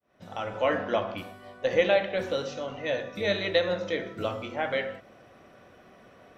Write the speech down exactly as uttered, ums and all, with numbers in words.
are called blocky. The halite crystals shown here clearly demonstrate blocky habit.